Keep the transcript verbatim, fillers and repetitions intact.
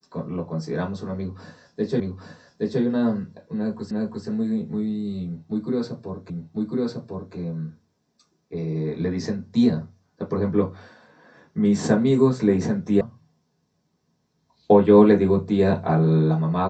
lo consideramos un amigo. De hecho, amigo, de hecho hay una, una, cuestión, una cuestión muy, muy, muy curiosa porque, muy curiosa porque eh, le dicen tía. O sea, por ejemplo, mis amigos le dicen tía, o yo le digo tía a la mamá